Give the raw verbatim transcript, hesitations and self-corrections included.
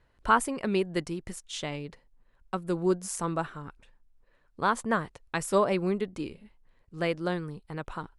passing amid the deepest shade of the wood's sombre heart. Last night I saw a wounded deer, laid lonely and apart.